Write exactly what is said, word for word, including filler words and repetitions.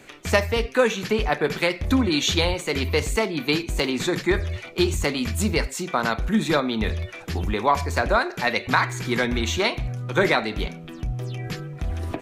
Ça fait cogiter à peu près tous les chiens, ça les fait saliver, ça les occupe et ça les divertit pendant plusieurs minutes. Vous voulez voir ce que ça donne avec Max, qui est l'un de mes chiens? Regardez bien.